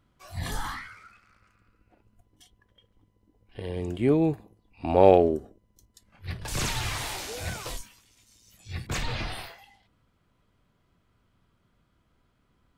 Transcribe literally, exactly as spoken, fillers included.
And you mow.